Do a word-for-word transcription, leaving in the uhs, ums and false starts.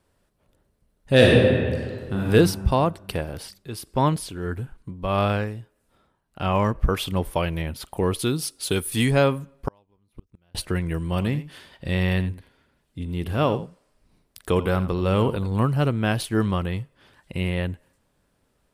Hey, this podcast is sponsored by our personal finance courses. So if you have problems with mastering your money and you need help, go down below and learn how to master your money and